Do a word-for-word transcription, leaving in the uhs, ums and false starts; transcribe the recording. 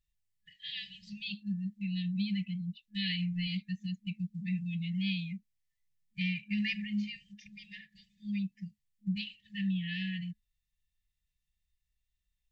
É uns micos assim na vida que a gente faz e as pessoas ficam com vergonha alheia. É, eu lembro de um que me marcou muito dentro da minha área.